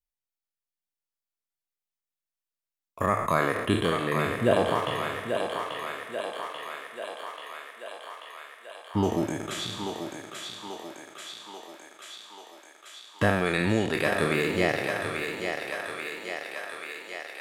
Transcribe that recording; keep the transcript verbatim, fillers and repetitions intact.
Rakkaille tytöille ja opatille. Luku yksi. Tämmöinen multikäyttövien järjä.